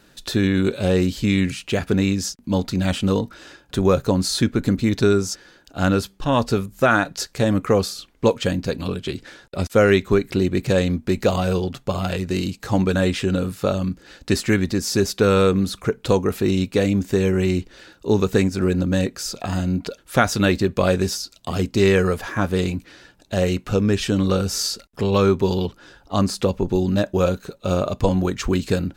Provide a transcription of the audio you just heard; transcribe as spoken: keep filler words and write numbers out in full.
to a huge Japanese multinational to work on supercomputers. And as part of that, came across blockchain technology. I very quickly became beguiled by the combination of um, distributed systems, cryptography, game theory, all the things that are in the mix, and fascinated by this idea of having a permissionless, global, unstoppable network uh, upon which we can